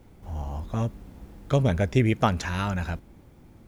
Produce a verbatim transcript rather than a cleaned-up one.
อ๋อก็ก็เหมือนกับที่วิปตอนเช้านะครับ